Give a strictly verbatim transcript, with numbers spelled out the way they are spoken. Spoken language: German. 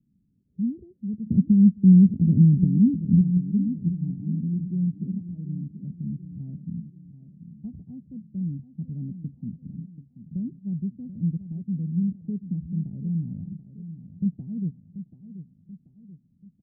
Wird es erfahrungsgemäß aber immer dann, wenn Politiker eine Religion für ihre eigenen Zwecke missbrauchen. Auch Alfred Banks hatte damit zu kämpfen. Banks war Bischof im geteilten Berlin kurz nach dem Bau der Mauer. Und beides